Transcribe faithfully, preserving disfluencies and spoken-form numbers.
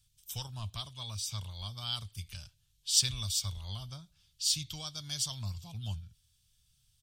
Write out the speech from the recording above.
Forma part de la Serralada Àrtica, sent la serralada situada més al nord del món.